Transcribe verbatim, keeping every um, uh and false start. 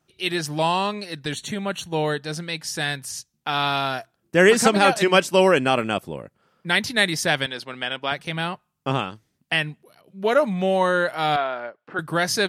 it is long. It, there's too much lore. It doesn't make sense. Uh, there is somehow too much lore and not enough lore. nineteen ninety-seven is when Men in Black came out. Uh-huh. And what a more uh, progressive